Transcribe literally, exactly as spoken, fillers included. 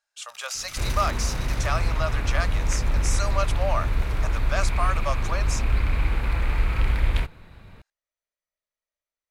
From just sixty bucks, Italian leather jackets, and so much more. And the best part about Quince?